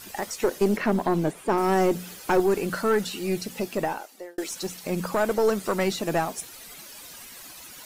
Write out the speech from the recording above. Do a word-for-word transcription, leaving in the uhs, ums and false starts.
extra income on the side, I would encourage you to pick it up. There's just incredible information about